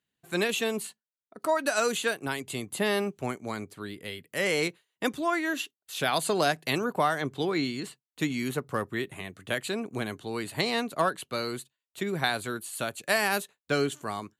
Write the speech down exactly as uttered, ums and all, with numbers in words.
Definitions. According to OSHA nineteen ten point one three eight A, employers shall select and require employees to use appropriate hand protection when employees' hands are exposed to hazards such as those from